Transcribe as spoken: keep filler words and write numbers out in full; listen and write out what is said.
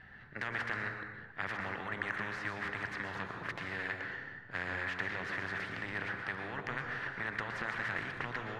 Und habe mich dann einfach mal, ohne mir grosse Hoffnungen zu machen, auf die äh, Stelle als Philosophielehrer beworben. Wir sind tatsächlich auch eingeladen worden.